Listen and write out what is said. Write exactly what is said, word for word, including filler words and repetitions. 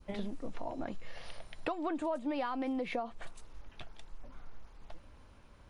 It doesn't report me. Don't run towards me, I'm in the shop.